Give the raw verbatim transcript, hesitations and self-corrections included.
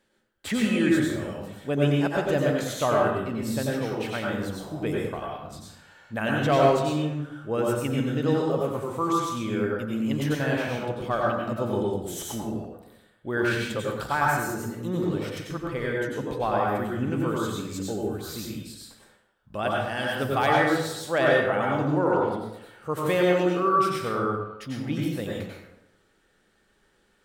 Two years ago, when the epidemic started in central China's Hubei province, Nan Zhaojin was in the middle of her first year in the international department of a local school, where she took classes in English to prepare to apply for universities overseas. But as the virus spread around the world, her family urged her to rethink